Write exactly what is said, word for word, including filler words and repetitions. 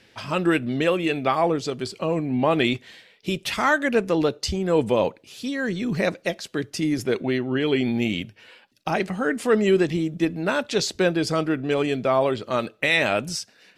one hundred million dollars of his own money. He targeted the Latino vote. Here you have expertise that we really need. I've heard from you that he did not just spend his one hundred million dollars on ads.